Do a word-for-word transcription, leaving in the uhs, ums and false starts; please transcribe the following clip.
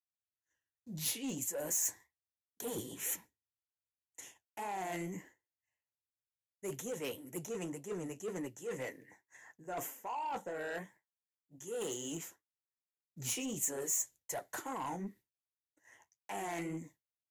Jesus gave. And the giving, the giving, the giving, the giving, the giving. The Father gave Jesus to come and